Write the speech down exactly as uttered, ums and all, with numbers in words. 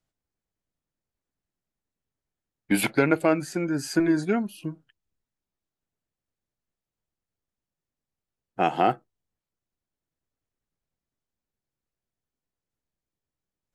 Yüzüklerin Efendisi'nin dizisini izliyor musun? Aha.